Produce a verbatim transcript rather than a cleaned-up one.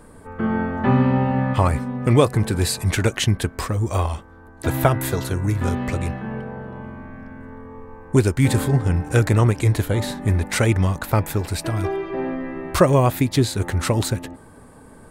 Hi, and welcome to this introduction to Pro R, the FabFilter reverb plugin. With a beautiful and ergonomic interface in the trademark FabFilter style, Pro R features a control set,